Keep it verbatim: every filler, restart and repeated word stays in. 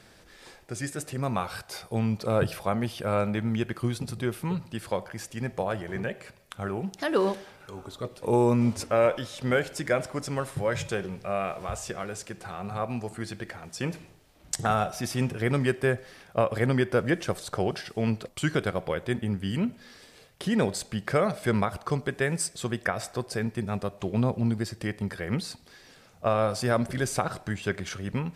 Das ist das Thema Macht und äh, ich freue mich, äh, neben mir begrüßen zu dürfen, die Frau Christine Bauer-Jelinek. Hallo. Hallo. Hallo, grüß Gott. Und äh, ich möchte Sie ganz kurz einmal vorstellen, äh, was Sie alles getan haben, wofür Sie bekannt sind. Äh, Sie sind renommierte, äh, renommierter Wirtschaftscoach und Psychotherapeutin in Wien, Keynote-Speaker für Machtkompetenz sowie Gastdozentin an der Donau-Universität in Krems. Äh, Sie haben viele Sachbücher geschrieben